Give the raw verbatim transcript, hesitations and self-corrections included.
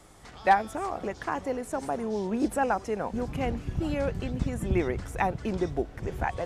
Dancehall. Kartel is somebody who reads a lot, you know. You can hear in his lyrics and in the book the fact that